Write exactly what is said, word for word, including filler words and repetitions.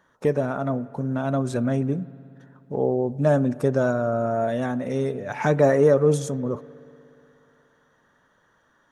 كده انا وكنا انا وزمايلي وبنعمل كده، يعني ايه حاجة ايه، رز وملوخية.